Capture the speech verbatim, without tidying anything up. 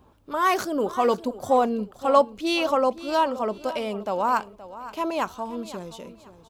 ไม่คือหนูเคารพทุกคนเคารพพี่เคารพเพื่อนเคารพตัวเองแต่ว่าแค่ไม่อยากเข้าห้องเฉย